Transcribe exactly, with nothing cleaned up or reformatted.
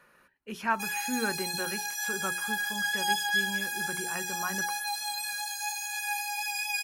Ich habe für den Bericht zur Überprüfung der Richtlinie über die allgemeine